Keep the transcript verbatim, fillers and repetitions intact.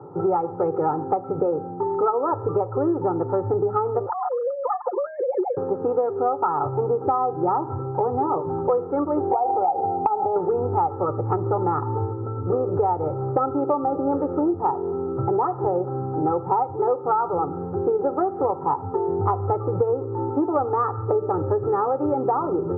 The icebreaker on such a date. Scroll up to get clues on the person behind the to see their profile and decide yes or no, or simply swipe right on their wing pet for a potential match. We get it. Some people may be in between pets. In that case, no pet, no problem. Choose a virtual pet. At such a date, people are matched based on personality and values.